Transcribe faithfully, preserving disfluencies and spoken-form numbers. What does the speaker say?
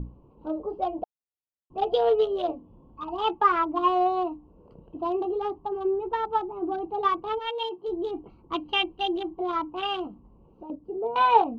हमको सेंटर क्यों चाहिए? अरे पागल, सेंटा क्लॉज तो मम्मी पापा हैं, वही तो लाते हैं हमारे लिए गिफ्ट, अच्छे अच्छे गिफ्ट लाते हैं। सच में?